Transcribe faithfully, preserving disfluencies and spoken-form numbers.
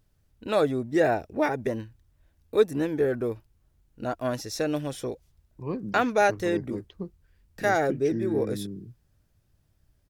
na ɔyɛ obi a wɔabɛn. Odi ne mber do na ɔnhyehyɛ ne ho so. Amba ataadu kaa baabi wɔ asu